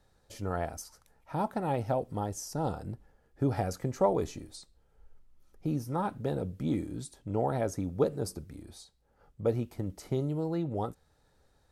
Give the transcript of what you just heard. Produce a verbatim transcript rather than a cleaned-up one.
Questioner asks, how can I help my son who has control issues? He's not been abused, nor has he witnessed abuse, but he continually wants